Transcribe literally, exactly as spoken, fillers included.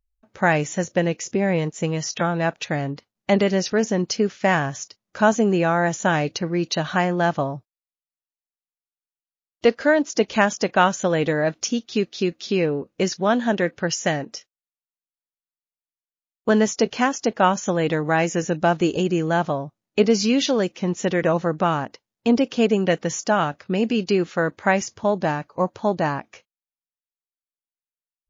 price has been experiencing a strong uptrend, and it has risen too fast, causing the R S I to reach a high level. The current stochastic oscillator of T Q Q Q is one hundred percent. When the stochastic oscillator rises above the eighty level, it is usually considered overbought, indicating that the stock may be due for a price pullback or pullback.